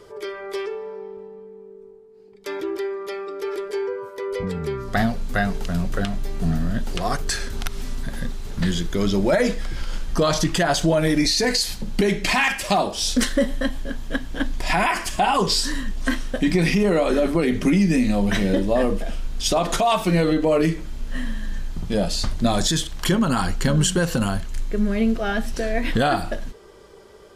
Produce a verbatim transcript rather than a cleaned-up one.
Bow, bow, bow, bow. All right, locked. All right. Music goes away. Gloucestercast one eighty-six. Big packed house. Packed house. You can hear everybody breathing over here. There's a lot of. Stop coughing, everybody. Yes. No, it's just Kim and I. Kim Smith and I. Good morning, Gloucester. Yeah.